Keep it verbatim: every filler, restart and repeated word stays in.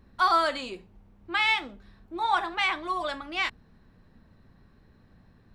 เออดิแม่งโง่ทั้งแม่ทั้งลูกเลยมั้งเนี่ย